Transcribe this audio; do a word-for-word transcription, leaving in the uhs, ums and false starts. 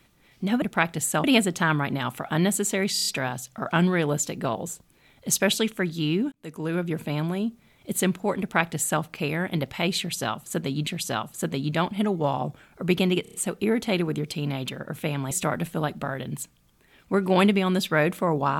Nobody practice self. Nobody has a time right now for unnecessary stress or unrealistic goals. Especially for you, the glue of your family, it's important to practice self-care and to pace yourself so that you yourself so that you don't hit a wall or begin to get so irritated with your teenager or family start to feel like burdens. We're going to be on this road for a while.